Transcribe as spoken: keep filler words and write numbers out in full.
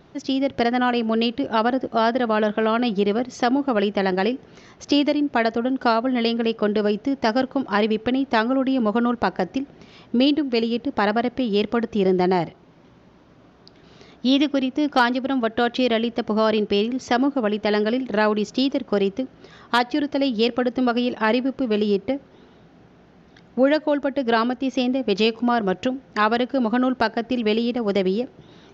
ஸ்ரீதர் பிறந்தநாளை முன்னிட்டு அவரது ஆதரவாளர்களான இருவர் சமூக வலைதளங்களில் ஸ்ரீதரின் படத்துடன் காவல் நிலையங்களை கொண்டு வைத்து தகர்க்கும் அறிவிப்பினை தங்களுடைய முகநூல் பக்கத்தில் மீண்டும் வெளியிட்டு பரபரப்பை ஏற்படுத்தியிருந்தனர். இது குறித்து காஞ்சிபுரம் வட்டாட்சியர் அளித்த புகாரின் பேரில் சமூக வலைதளங்களில் ரவுடி ஸ்ரீதர் குறித்து அச்சுறுத்தலை ஏற்படுத்தும் வகையில் அறிவிப்பு வெளியிட்டு உழக்கோல்பட்டு கிராமத்தை சேர்ந்த விஜயகுமார் மற்றும் அவருக்கு முகநூல் பக்கத்தில் வெளியிட உதவிய